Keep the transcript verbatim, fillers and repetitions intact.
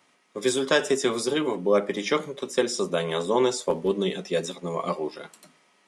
В результате этих взрывов была перечеркнута цель создания зоны, свободной от ядерного оружия.